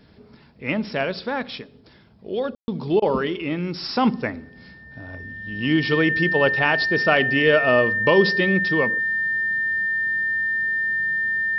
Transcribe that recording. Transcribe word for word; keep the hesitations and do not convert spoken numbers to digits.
and satisfaction, or to glory in something. Uh, usually people attach this idea of boasting to a